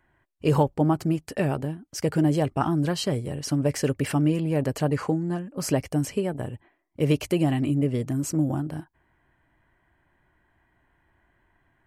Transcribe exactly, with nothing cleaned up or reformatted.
i hopp om att mitt öde ska kunna hjälpa andra tjejer som växer upp i familjer där traditioner och släktens heder är viktigare än individens mående.